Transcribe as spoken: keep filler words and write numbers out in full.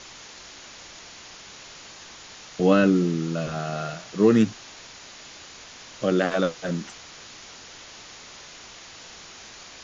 ولا روني ولا هالاند؟